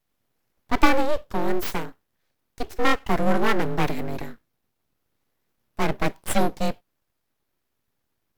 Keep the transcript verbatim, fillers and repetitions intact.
पता नहीं कौन सा कितना करोड़वां नंबर है मेरा, पर बच्चों के